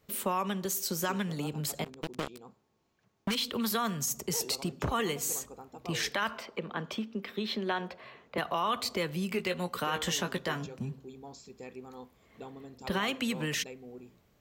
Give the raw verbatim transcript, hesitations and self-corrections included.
Formen des Zusammenlebens entwickelt. Nicht umsonst ist die Polis, die Stadt im antiken Griechenland, der Ort der Wiege demokratischer Gedanken. Drei Bibelstellen